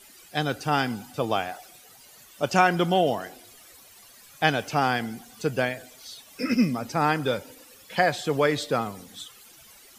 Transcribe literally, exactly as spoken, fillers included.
and a time to laugh, a time to mourn and a time to dance, a time to cast away stones